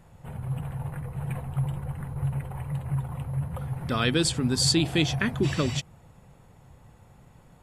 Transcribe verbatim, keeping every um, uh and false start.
Divers from the Seafish Aquaculture